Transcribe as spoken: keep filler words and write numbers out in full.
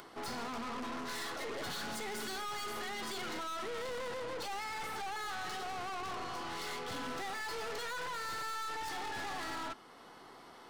어쩔 수 있을지 모르겠어요. 기다리면 언제나